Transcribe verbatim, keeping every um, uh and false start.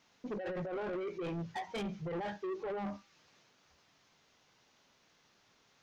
del valore dei beni ai sensi dell'articolo